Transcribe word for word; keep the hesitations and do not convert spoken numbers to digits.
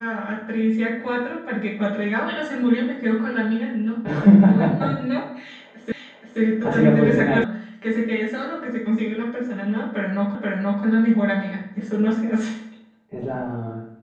a, a tres y a cuatro, para que cuatro diga, bueno, se murió, me quedo con la mina. No, no, no, no. Estoy, estoy totalmente desacuerdo. Que se quede solo, que se consiga una persona nueva, pero no, pero no con la mejor amiga. Eso no se hace. Es la